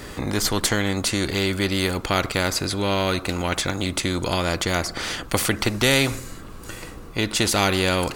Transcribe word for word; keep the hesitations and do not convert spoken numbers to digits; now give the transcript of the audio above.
This will turn into a video podcast as well. You can watch it on YouTube, all that jazz. But for today, it's just audio,